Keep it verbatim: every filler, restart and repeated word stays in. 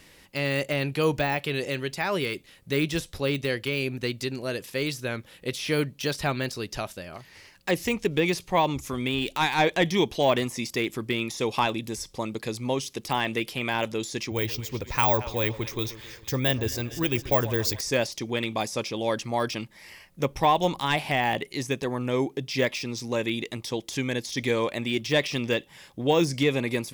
and, and go back and, and retaliate. They just played their game. They didn't let it faze them. It showed just how mentally tough they are. I think the biggest problem for me, I, I, I do applaud N C State for being so highly disciplined, because most of the time they came out of those situations with a power play, which was tremendous and really part of their success to winning by such a large margin. The problem I had is that there were no ejections levied until two minutes to go, and the ejection that was given against